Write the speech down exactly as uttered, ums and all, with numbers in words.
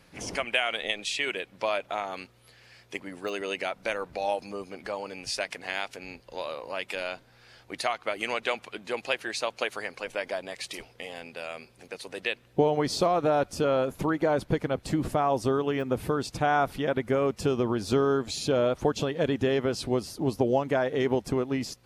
to come down and shoot it. But um, I think we really, really got better ball movement going in the second half. And uh, like uh, we talked about, you know what, don't don't play for yourself, play for him, play for that guy next to you. And um, I think that's what they did. Well, we saw that uh, three guys picking up two fouls early in the first half. You had to go to the reserves. Uh, fortunately, Eddie Davis was, was the one guy able to at least